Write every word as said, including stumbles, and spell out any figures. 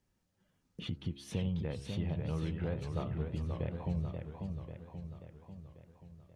She keeps saying that she had no regrets about moving back home.